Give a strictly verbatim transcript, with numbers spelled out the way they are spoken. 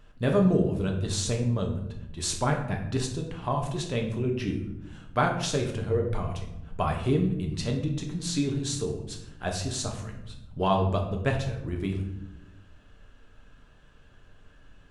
Never more than at this same moment, despite that distant, half-disdainful adieu, vouchsafed to her at parting, by him intended to conceal his thoughts as his sufferings, while but the better reveal